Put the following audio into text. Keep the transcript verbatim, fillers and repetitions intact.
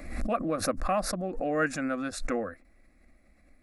What was the possible origin of this story?